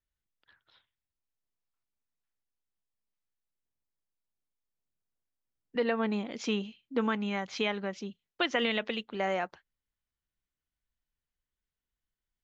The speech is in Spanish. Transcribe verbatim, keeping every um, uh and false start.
De la humanidad, sí, de humanidad, sí, algo así. Pues salió en la película de App.